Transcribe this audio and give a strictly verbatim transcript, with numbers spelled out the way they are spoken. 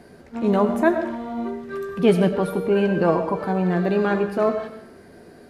Inovce, kde sme postupili do Kokavy nad Rímavicou.